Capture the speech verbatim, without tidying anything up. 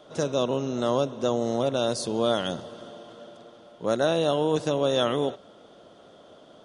تذرن ودا ولا سواعا ولا يغوث ويعوق